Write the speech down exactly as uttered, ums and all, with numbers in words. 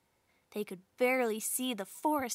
They could barely see the forest